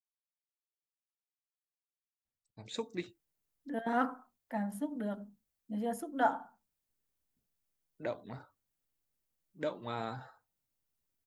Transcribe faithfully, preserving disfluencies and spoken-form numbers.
Cảm xúc đi. Được, cảm xúc được. Được chưa? Xúc động. Động à? Động à?